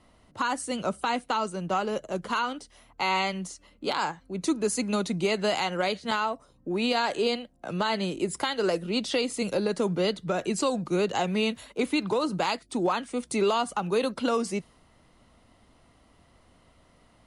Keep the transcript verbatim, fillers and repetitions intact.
passing a five thousand dollars account. And yeah, we took the signal together, and right now we are in money. It's kind of like retracing a little bit, but it's all good. I mean, if it goes back to one fifty loss, I'm going to close it.